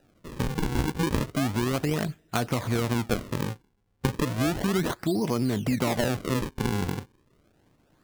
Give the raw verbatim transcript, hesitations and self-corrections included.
Die Serie als auch währenddessen. Es gibt so viele Spuren, die darauf entstehen.